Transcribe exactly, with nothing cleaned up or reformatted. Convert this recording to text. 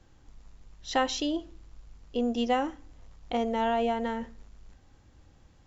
Shashi Indira and Narayana